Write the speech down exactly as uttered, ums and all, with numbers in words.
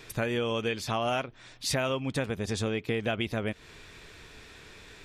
El estadio del Sabadell se ha dado muchas veces eso de que David Aben